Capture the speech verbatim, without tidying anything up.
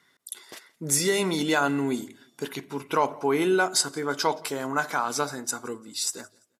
Zia Emilia annuì, perché purtroppo ella sapeva ciò che è una casa senza provviste.